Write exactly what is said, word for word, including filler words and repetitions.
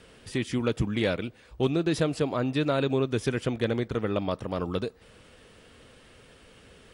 ശേഷിയുള്ള ചുള്ളിയാറിൽ ഒന്ന് ദശാംശം അഞ്ച് നാല് മൂന്ന് ദശലക്ഷം ഘനമീറ്റർ വെള്ളം മാത്രമാണുള്ളത്.